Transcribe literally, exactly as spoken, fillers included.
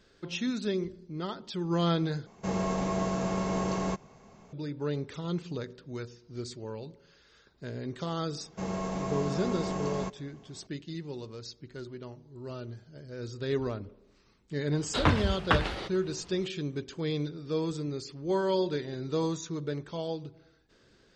Choosing not to run probably bring conflict with this world and cause those in this world to, to speak evil of us because we don't run as they run. And in setting out that clear distinction between those in this world and those who have been called